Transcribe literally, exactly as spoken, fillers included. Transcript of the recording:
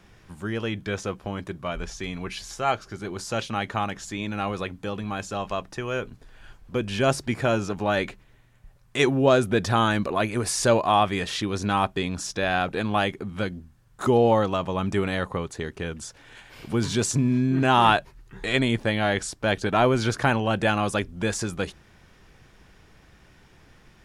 really disappointed by the scene, which sucks because it was such an iconic scene and I was like building myself up to it. But just because of like, it was the time, but like it was so obvious she was not being stabbed, and like the gore level, I'm doing air quotes here, kids, was just not anything I expected. I was just kind of let down. I was like, this is the